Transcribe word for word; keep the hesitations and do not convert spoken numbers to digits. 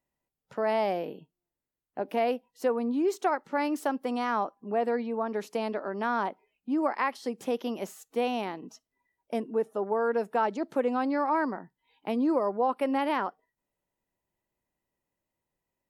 Pray. Okay? So when you start praying something out, whether you understand it or not, you are actually taking a stand in, with the Word of God. You're putting on your armor, and you are walking that out.